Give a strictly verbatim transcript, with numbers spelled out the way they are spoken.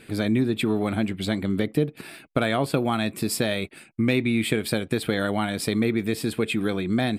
because I knew that you were one hundred percent convicted, but I also wanted to say, maybe you should have said it this way, or I wanted to say, maybe this is what you really meant.